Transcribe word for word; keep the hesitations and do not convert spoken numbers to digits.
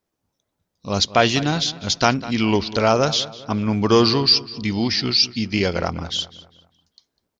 Les pàgines estan il·lustrades amb nombrosos dibuixos i diagrames.